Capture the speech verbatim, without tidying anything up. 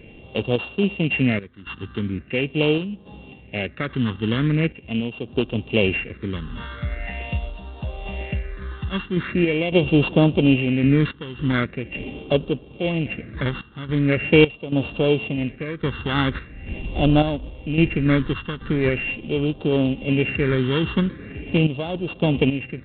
It has three functionalities. It can do tape laying, uh, cutting of the laminate, and also pick and place of the laminate. As we see a lot of these companies in the new space market at the point of having their first demonstration in prototype and now need to make the step towards the recurring industrialization, we invite these companies to